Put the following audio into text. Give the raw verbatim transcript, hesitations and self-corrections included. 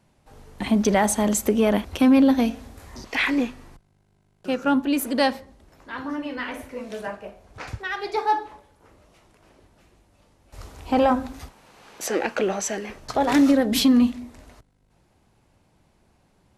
حجي لا أسهل استجيرة كمين لغي تحني كيف رام بليس قدف نعم هني أنا آيس كريم بزاكي نعم جهب هلو سمعك الله سلام قول عندي ربشني